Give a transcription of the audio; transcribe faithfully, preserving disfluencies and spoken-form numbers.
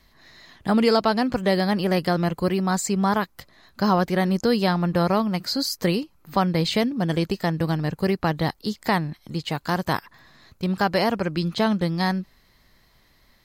Namun di lapangan perdagangan ilegal merkuri masih marak. Kekhawatiran itu yang mendorong Nexus tiga Foundation meneliti kandungan merkuri pada ikan di Jakarta. Tim K B R berbincang dengan